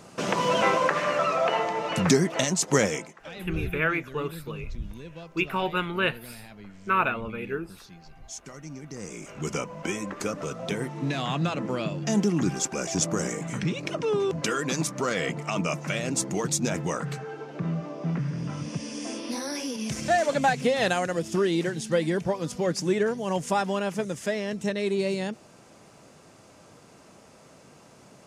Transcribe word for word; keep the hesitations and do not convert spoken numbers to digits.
Dirt and Sprague. To me very closely. We call them lifts, not elevators. Starting your day with a big cup of dirt. No, I'm not a bro. And a little splash of Sprague. Peekaboo. Dirt and Sprague on the Fan Sports Network. Hey, welcome back in. Hour number three, Dirt and Sprague here, Portland Sports Leader, one oh five point one F M, The Fan, ten eighty A M.